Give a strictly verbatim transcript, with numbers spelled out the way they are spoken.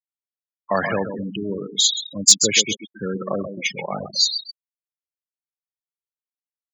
are held indoors on specially prepared artificial ice.